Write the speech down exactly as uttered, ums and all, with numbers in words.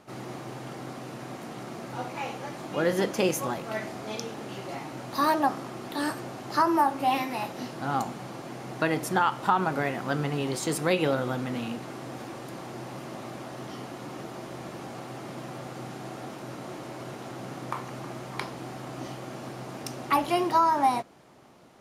What does it taste like? Pom pomegranate. Oh. But it's not pomegranate lemonade, it's just regular lemonade. I drink all of it.